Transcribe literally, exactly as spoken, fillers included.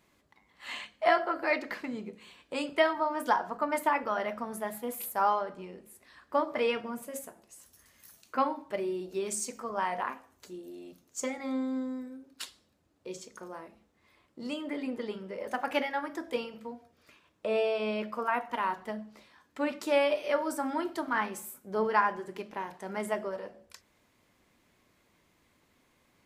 Eu concordo comigo. Então vamos lá, vou começar agora com os acessórios. Comprei alguns acessórios. Comprei este colar aqui. Tcharam! Este colar. Lindo, lindo, lindo. Eu tava querendo há muito tempo é, colar prata, porque eu uso muito mais dourado do que prata, mas agora